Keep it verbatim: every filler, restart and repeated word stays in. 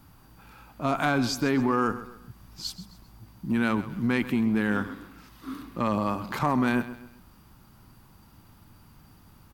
uh, as they were, you know, making their uh, comment